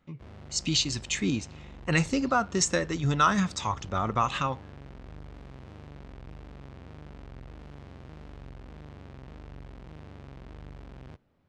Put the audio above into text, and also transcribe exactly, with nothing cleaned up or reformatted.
species of trees. And I think about this that, that you and I have talked about, about how